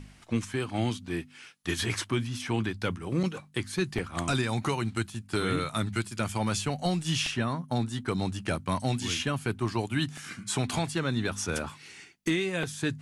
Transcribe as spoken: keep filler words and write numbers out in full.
conférences, des, des expositions, des tables rondes, et cetera. Allez, encore une petite, oui. euh, une petite information. Andy Chien, Andy comme handicap, hein. Andy oui. Chien fête aujourd'hui son trentième anniversaire. Et à cette